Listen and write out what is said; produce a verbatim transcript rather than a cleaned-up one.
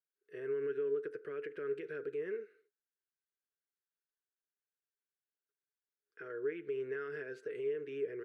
And when we go look at the project on GitHub again, our README now has the A M D and